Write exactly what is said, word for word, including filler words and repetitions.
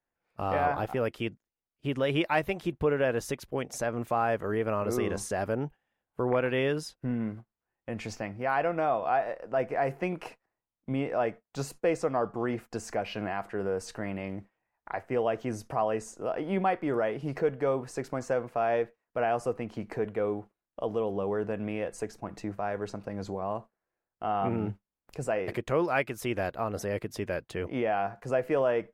Uh, yeah. I feel like he'd he'd lay. He, I think he'd put it at a six point seven five, or even honestly Ooh. at a seven for what it is. Hmm. Interesting. Yeah, I don't know. I like. I think me like just based on our brief discussion after the screening, I feel like he's probably. You might be right. He could go six point seven five, but I also think he could go a little lower than me at six point two five or something as well. Um, because mm. I, I could totally, I could see that. Honestly, I could see that too. Yeah, because I feel like